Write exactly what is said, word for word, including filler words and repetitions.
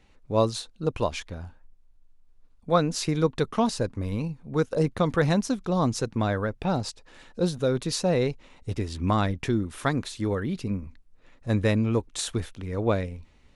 was Laploshka. Once he looked across at me with a comprehensive glance at my repast, as though to say, "It is my two francs you are eating," and then looked swiftly away.